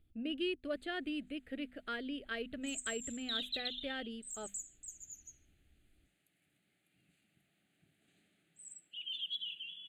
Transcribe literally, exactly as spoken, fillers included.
मिगी त्वचा दी दिक्ख रिक्ख आह्ली आइटमें आइटमें आस्तै त्यहारी आफ